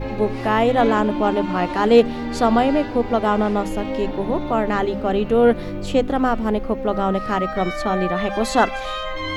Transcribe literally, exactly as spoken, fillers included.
बोकाएर लानुपर्ने भएकाले समयमै खोप लगाउन नसकिएको हो। कर्णाली करिडोर क्षेत्रमा भने खोप लगाउने कार्यक्रम चलिरहेको छ।